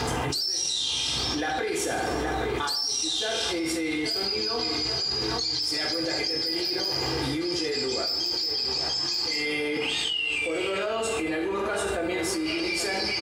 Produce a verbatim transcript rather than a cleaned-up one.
Entonces, la presa, al escuchar ese sonido, se da cuenta que está en peligro y huye del lugar. Eh, por otro lado, en algunos casos también se utilizan